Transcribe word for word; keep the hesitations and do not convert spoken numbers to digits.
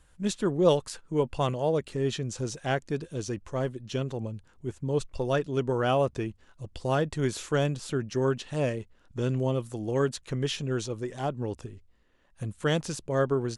Mister Wilkes, who upon all occasions has acted as a private gentleman with most polite liberality, applied to his friend Sir George Hay, then one of the Lords Commissioners of the Admiralty, and Francis Barber was